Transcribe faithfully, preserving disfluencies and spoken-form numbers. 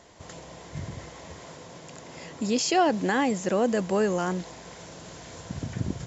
еще одна из рода boylan